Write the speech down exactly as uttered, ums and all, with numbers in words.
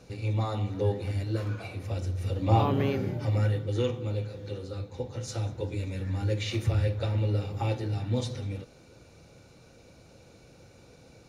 ईमान लोग हैं, अल्लाह की हिफाजत फरमा। हमारे बुजुर्ग मलिक अब्दुल रज़ाक खोखर साहब को भी मेरे मालिक शिफाए कामिला आजिला मुस्तमिर